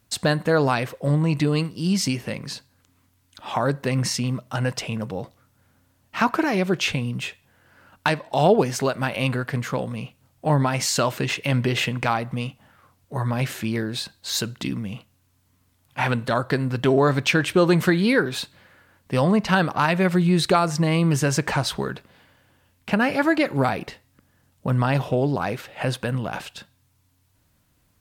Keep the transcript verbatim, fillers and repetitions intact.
spent their life only doing easy things. Hard things seem unattainable. How could I ever change? I've always let my anger control me, or my selfish ambition guide me, or my fears subdue me. I haven't darkened the door of a church building for years. The only time I've ever used God's name is as a cuss word. Can I ever get right when my whole life has been left?